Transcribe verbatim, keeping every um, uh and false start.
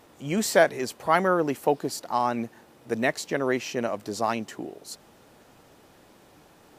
U S E T is primarily focused on the next generation of design tools.